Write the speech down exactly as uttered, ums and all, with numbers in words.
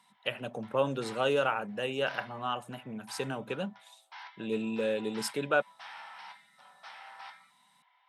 إحنا compound صغير على الضيّق، إحنا نعرف نحمي نفسنا وكده، لل للscale بقى